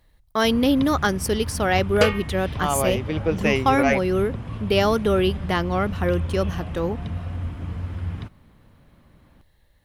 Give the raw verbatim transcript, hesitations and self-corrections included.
অন্যান্য আঞ্চলিক চৰাইবোৰৰ ভিতৰত हाँ আছে भाई बिल्कुल सही ধূসৰ राइट ময়ূৰ, দেও ডঁৰিক, ডাঙৰ ভাৰতীয় ভাটৌ।